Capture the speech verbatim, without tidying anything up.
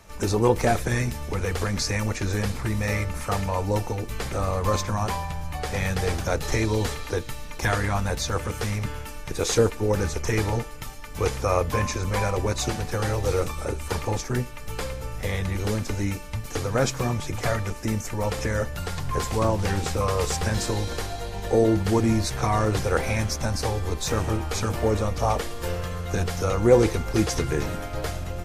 There's a little cafe where they bring sandwiches in pre-made from a local uh, restaurant, and they've got tables that carry on that surfer theme. It's a surfboard, it's a table with uh, benches made out of wetsuit material that are uh, for upholstery. And you go into the to the restrooms, you carry the theme throughout there as well. There's uh, stenciled old Woody's cars that are hand stenciled with surfer, surfboards on top that uh, really completes the vision.